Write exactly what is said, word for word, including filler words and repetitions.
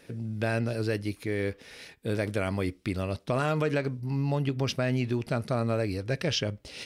ben az egyik legdrámaibb pillanat talán, vagy leg, mondjuk most már ennyi idő után talán a legérdekesebb.